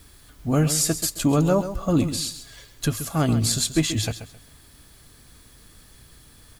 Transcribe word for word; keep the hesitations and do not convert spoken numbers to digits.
were set to allow police to find suspicious activity.